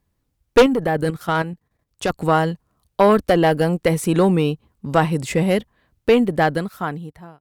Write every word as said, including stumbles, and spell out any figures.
پنڈ دادن خان چکوال اور تلہ گنگ تحصیلوں میں واحد شہر پنڈ دادن خان ہی تھا۔